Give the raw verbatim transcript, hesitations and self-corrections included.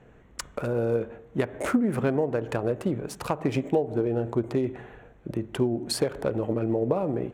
euh, il n'y a plus vraiment d'alternative. Stratégiquement, vous avez d'un côté des taux certes anormalement bas, mais